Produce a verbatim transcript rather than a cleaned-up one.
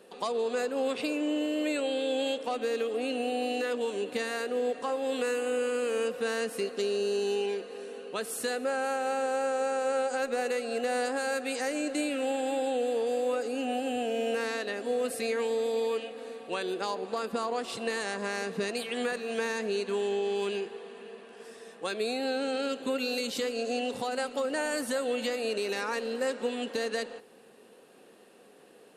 قوم نوح من قبل إنهم كانوا قوما فاسقين والسماء بنيناها بأيد وإنا لموسعون والأرض فرشناها فنعم الماهدون ومن كل شيء خلقنا زوجين لعلكم تذكرون